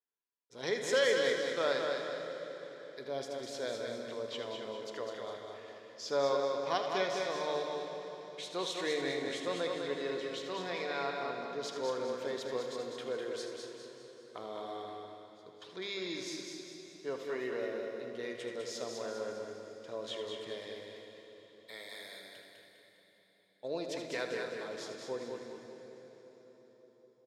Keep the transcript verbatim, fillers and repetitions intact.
I hate saying it, but it has to be said. I need to let y'all know what's going on. So, the podcast at home, we're still streaming, we're still making videos, we're still hanging out on the Discord and the Facebooks and the Twitters. Uh, so please feel free to engage with us somewhere and tell us you're okay. And only together by supporting